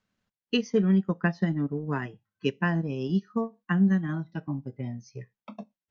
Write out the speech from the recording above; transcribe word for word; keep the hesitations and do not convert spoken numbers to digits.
Es el único caso en Uruguay que padre e hijo han ganado esta competencia.